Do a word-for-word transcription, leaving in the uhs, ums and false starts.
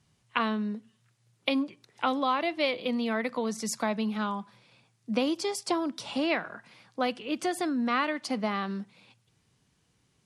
Um, and a lot of it in the article was describing how they just don't care. Like, it doesn't matter to them